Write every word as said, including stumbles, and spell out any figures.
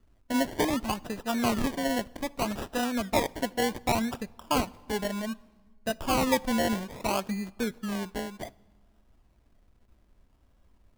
And the funny part is when they usually put on a stone or box of those bonds with cramps within them, that Carl little men was carving his boot in all day.